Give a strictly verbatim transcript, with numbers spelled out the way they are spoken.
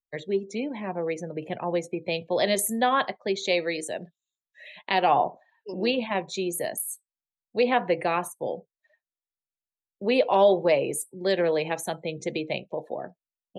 We do have a reason that we can always be thankful, and it's not a cliche reason at all. Mhm. We have Jesus. We have the gospel. We always literally have something to be thankful for.